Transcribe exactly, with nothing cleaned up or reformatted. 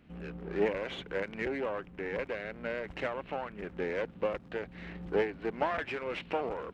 Yes, and New York did, and uh, California did, but uh, the, the margin was four.